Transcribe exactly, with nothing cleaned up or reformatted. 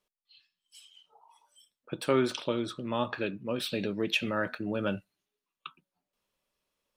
Pateau's clothes were marketed mostly to rich American women.